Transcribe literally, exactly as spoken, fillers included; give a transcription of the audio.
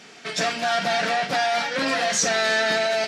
Trong ba